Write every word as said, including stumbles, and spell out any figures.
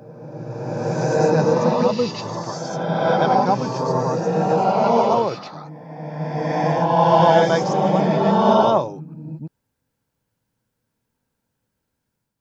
That is a coverage person. And a coverage person is a lower truck. That makes it clean.